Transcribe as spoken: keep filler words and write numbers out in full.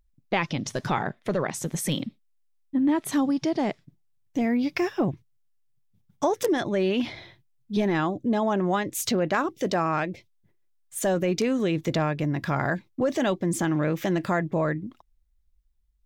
back into the car for the rest of the scene. And that's how we did it. There you go. Ultimately, you know, no one wants to adopt the dog, so they do leave the dog in the car with an open sunroof and the cardboard